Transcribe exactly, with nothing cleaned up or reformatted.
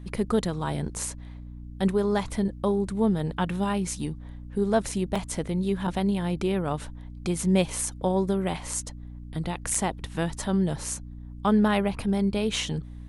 Make a good alliance, and we'll let an old woman advise you, who loves you better than you have any idea of. Dismiss all the rest, and accept Vertumnus, on my recommendation.